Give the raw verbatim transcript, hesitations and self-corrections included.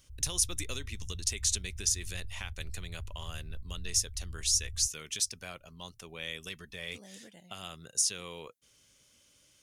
Tell us about the other people that it takes to make this event happen coming up on Monday, September sixth. So just about a month away, Labor Day. Labor Day. Um, so